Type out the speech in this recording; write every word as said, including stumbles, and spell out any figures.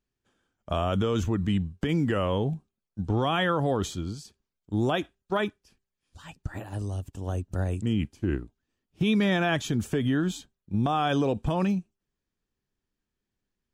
Uh, those would be Bingo, Breyer Horses, Light Bright. Light Bright. I loved Light Bright. Me too. He-Man action figures, My Little Pony,